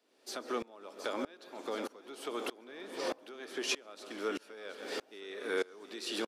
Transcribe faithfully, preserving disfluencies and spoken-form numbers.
simplement leur permettre, encore une fois, de se retourner, de réfléchir à ce qu'ils veulent faire et euh, aux décisions